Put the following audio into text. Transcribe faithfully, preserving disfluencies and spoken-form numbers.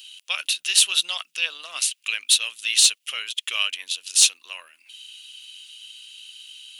But this was not their last glimpse of the supposed guardians of the Saint Laurent.